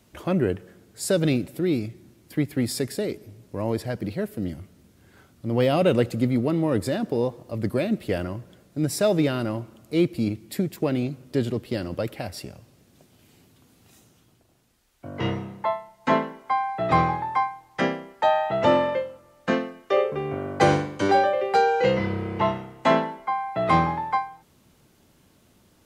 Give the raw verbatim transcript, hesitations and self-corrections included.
eight hundred, seven eight three, three three six eight. We're always happy to hear from you. On the way out, I'd like to give you one more example of the grand piano and the Salviano A P two twenty digital piano by Casio.